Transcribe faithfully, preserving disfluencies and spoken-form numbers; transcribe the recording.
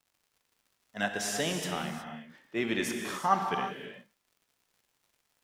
And at the same time, David is confident